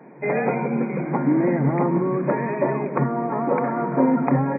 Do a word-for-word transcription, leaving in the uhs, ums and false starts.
हम